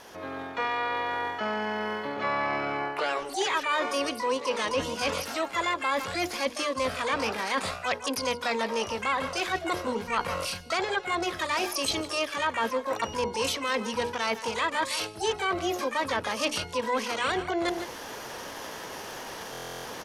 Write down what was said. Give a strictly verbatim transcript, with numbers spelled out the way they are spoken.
ये आवाज डेविड बोई के गाने की है जो कलाबाज क्रिस हेडफील्ड ने खला में गाया और इंटरनेट पर लगने के बाद बेहद मकबूल हुआ। बैनुल-अक़वामी खलाई स्टेशन के खलाबाजों को अपने बेशुमार दीगर फराइज के अलावा ये काम भी सौंपा जाता है कि वो हैरान कुन्न